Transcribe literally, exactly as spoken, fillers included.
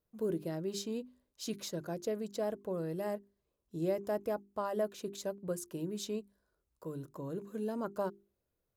भुरग्यांविशीं शिक्षकाचे विचार पळयल्यार येता त्या पालक शिक्षक बसकेविशीं कलकल भरला म्हाका.